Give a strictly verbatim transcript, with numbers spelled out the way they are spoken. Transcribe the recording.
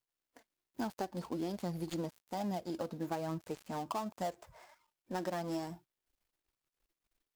Na ostatnich ujęciach widzimy scenę i odbywający się koncert. Nagranie